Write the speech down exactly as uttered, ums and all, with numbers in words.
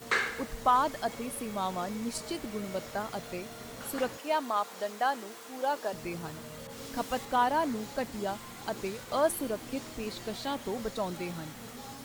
ਉਤਪਾਦ ਅਤੇ ਸੇਵਾਵਾਂ ਨਿਸ਼ਚਿਤ ਗੁਣਵੱਤਾ ਅਤੇ ਸੁਰੱਖਿਆ ਮਾਪਦੰਡਾਂ ਨੂੰ ਪੂਰਾ ਕਰਦੇ ਹਨ, ਖਪਤਕਾਰਾਂ ਨੂੰ ਘਟੀਆ ਅਤੇ ਅਸੁਰੱਖਿਅਤ ਪੇਸ਼ਕਸ਼ਾਂ ਤੋਂ ਬਚਾਉਂਦੇ ਹਨ।